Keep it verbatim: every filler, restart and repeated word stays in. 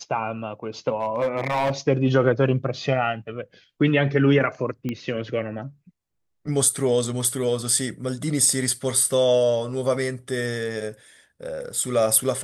Stam, questo roster di giocatori impressionante, quindi anche lui era fortissimo secondo me. Mostruoso, mostruoso, sì. Maldini si rispostò nuovamente eh, sulla, sulla